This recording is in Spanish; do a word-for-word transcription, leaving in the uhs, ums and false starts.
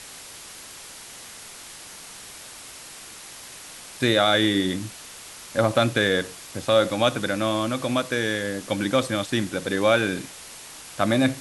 Sí, hay, es bastante pesado de combate, pero no, no combate complicado, sino simple, pero igual también es